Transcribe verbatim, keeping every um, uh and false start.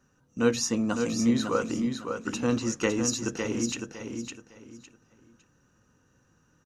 Noticing nothing Noticing newsworthy, nothing newsworthy, returned his gaze to the page. The page.